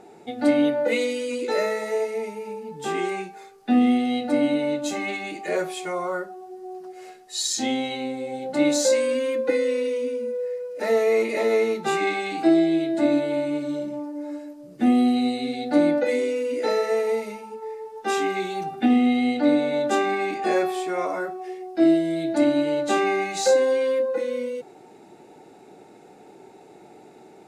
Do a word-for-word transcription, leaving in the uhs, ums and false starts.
D, B, A, G, B, D, G, F sharp, C, D, C, B, A, A, G, E, D, B, D, B, A, G, B, D, G, F sharp, E, D, G, C, B.